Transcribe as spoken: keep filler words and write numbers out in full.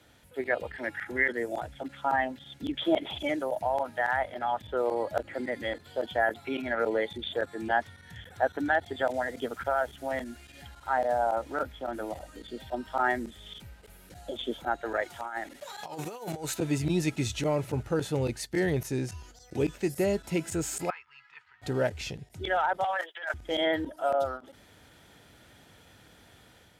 figure out what kind of career they want. Sometimes you can't handle all of that and also a commitment such as being in a relationship, and that's that's the message I wanted to give across when I uh, wrote Killing to Love. It's just sometimes it's just not the right time. Although most of his music is drawn from personal experiences, Wake the Dead takes a slightly different direction. You know, I've always been a fan of